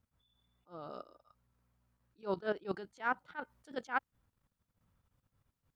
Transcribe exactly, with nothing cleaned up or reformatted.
呃，有的有个家，他这个家